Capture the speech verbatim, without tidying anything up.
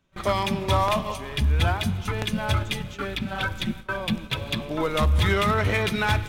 Congo, dreadlock, dread naughty, dread naughty Congo. Well, up your head, not